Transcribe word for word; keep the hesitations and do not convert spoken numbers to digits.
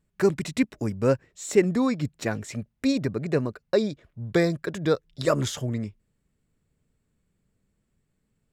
Competitive ꯑꯣꯏꯕ ꯁꯦꯟꯗꯣꯏꯒꯤ ꯆꯥꯡꯁꯤꯡ ꯄꯤꯗꯕꯒꯤꯗꯃꯛ ꯑꯩ ꯕꯦꯡꯛ ꯑꯗꯨꯗ ꯌꯥꯝꯅ ꯁꯥꯎꯅꯤꯡꯉꯤ ꯫